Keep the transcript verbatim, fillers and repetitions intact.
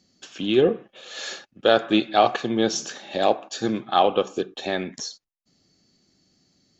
fear, but the alchemist helped him out of the tent.